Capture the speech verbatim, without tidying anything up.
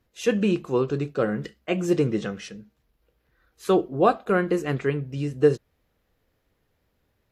should be equal to the current exiting the junction. So what current is entering these this